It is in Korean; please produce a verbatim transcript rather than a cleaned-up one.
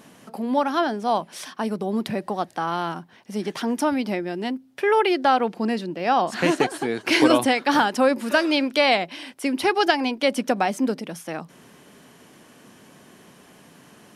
공모를 하면서 아 이거 너무 될 것 같다. 그래서 이게 당첨이 되면은 플로리다로 보내준대요. 스페이스X. 그래서 보러. 제가 저희 부장님께 지금 최 부장님께 직접 말씀도 드렸어요.